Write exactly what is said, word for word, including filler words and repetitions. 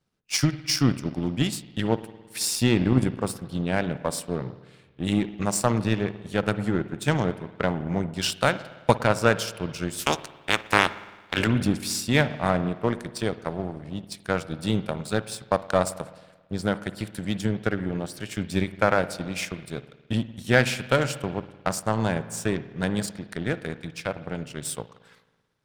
чуть-чуть углубись, и вот все люди просто гениальны по-своему. И на самом деле я добью эту тему, это вот прям мой гештальт, показать, что JSON — это люди все, а не только те, кого вы видите каждый день там в записи подкастов, не знаю, в каких-то видеоинтервью, на встречу в директорате или еще где-то. И я считаю, что вот основная цель на несколько лет — это эйч ар-бренд JSON.